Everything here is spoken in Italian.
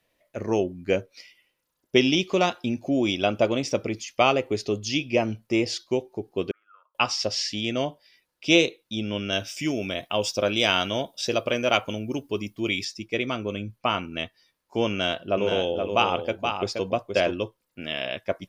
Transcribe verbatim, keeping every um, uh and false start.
Rogue, pellicola in cui l'antagonista principale è questo gigantesco coccodrillo assassino che in un fiume australiano se la prenderà con un gruppo di turisti che rimangono in panne con la loro, la loro barca, con barca, questo battello questo... Eh, capitato